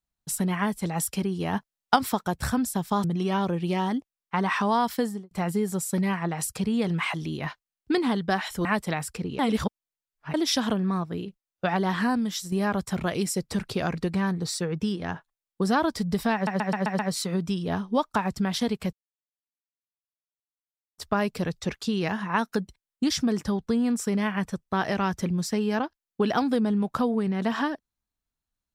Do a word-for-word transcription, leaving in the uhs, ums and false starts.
الصناعات العسكرية أنفقت خمسة مليار ريال على حوافز لتعزيز الصناعة العسكرية المحلية، منها البحث والصناعات العسكرية. على الشهر الماضي وعلى هامش زيارة الرئيس التركي أردوغان للسعودية، وزارة الدفاع السعودية وقعت مع شركة بايكر التركية عقد يشمل توطين صناعة الطائرات المسيرة والأنظمة المكونة لها